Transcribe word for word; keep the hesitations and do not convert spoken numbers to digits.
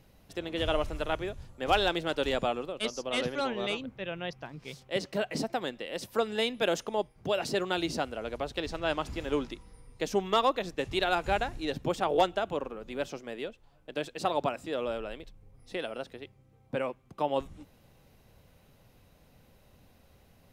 tienen que llegar bastante rápido. Me vale la misma teoría para los dos. Es, tanto para es front lane, pero no es tanque. Es, exactamente, es front lane, pero es como pueda ser una Lissandra. Lo que pasa es que Lissandra además tiene el ulti, que es un mago que se te tira a la cara y después aguanta por diversos medios. Entonces es algo parecido a lo de Vladimir. Sí, la verdad es que sí. Pero como